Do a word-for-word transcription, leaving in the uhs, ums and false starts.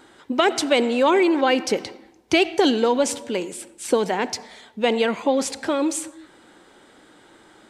But when you're invited, take the lowest place so that when your host comes,